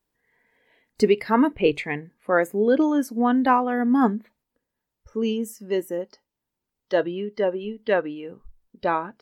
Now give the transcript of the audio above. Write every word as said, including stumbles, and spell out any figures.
To become a patron for as little as one dollar a month, please visit w w w dot